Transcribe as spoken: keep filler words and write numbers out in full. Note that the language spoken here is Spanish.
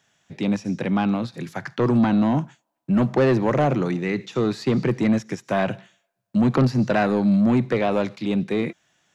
que tienes entre manos, el factor humano, no puedes borrarlo y de hecho siempre tienes que estar muy concentrado, muy pegado al cliente.